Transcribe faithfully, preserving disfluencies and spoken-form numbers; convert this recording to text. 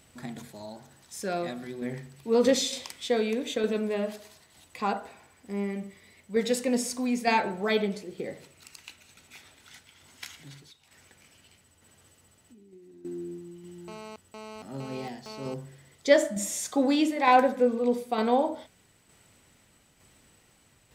kind of fall so everywhere. We'll just show you, show them the cup, and we're just going to squeeze that right into here. Oh yeah, so just squeeze it out of the little funnel.